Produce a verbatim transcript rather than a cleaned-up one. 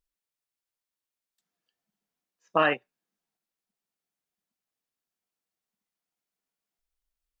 zwei